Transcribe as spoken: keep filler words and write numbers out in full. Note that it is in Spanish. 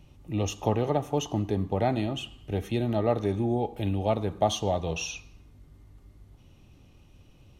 Los coreógrafos contemporáneos prefieren hablar de dúo en lugar de paso a dos.